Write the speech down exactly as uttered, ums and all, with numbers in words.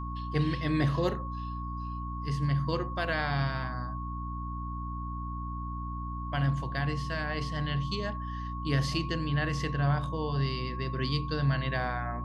Es, es mejor, es mejor para, para enfocar esa, esa energía y así terminar ese trabajo de, de proyecto de manera